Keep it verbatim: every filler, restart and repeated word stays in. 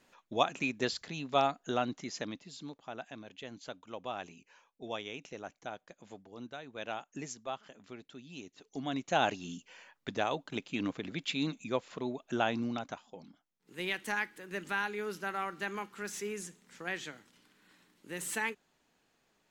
Waqt li jiddeskriva l-antisemitiżmu bħala emerġenza globali huwa jgħid li l-attakk f'Bundi wera l-isbaħ virtujiet umanitarji b'dawk li kienu fil-viċin joffru l-għajnuna tagħhom. They attacked the values that our democracies treasure. The